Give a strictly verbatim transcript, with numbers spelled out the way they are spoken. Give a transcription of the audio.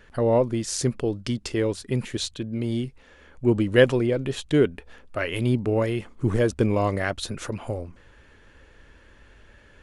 How all these simple details interested me will be readily understood by any boy who has been long absent from home.